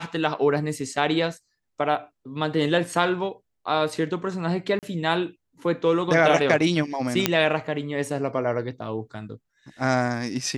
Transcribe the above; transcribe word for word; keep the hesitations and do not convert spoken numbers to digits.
las horas necesarias para mantenerle al salvo a cierto personaje que al final fue todo lo contrario. Le agarras cariño, más o menos. Sí, le agarras cariño, esa es la palabra que estaba buscando. Ah, y sí.